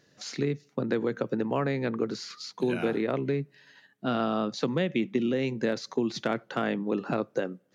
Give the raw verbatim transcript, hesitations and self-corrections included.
sleep when they wake up in the morning and go to school yeah. very early. Uh, so maybe delaying their school start time will help them.